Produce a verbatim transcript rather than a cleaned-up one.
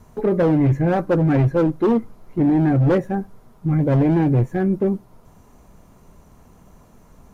Protagonizada por Marisol Tur, Ximena Blesa, Magdalena de Santo,